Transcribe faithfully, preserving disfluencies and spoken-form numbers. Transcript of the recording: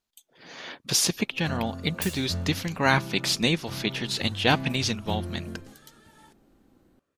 Pacific General introduced different graphics, naval features, and Japanese involvement.